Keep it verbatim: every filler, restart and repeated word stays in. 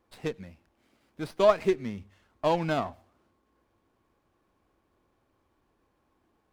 hit me. This thought hit me. Oh no.